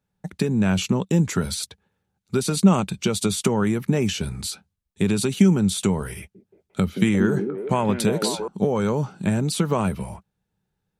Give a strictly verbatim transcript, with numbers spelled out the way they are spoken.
act in national interest. This is not just a story of nations. It is a human story of fear, politics, oil, and survival.